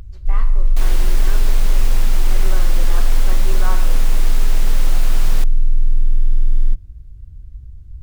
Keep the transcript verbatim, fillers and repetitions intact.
Baffled by the amount of things he had learned about Slendy Roderick.